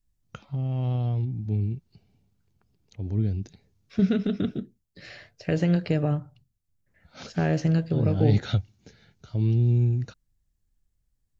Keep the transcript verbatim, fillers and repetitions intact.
카문 아, 모르겠는데. 잘 생각해봐. 잘 아니 아니 생각해보라고. 감 감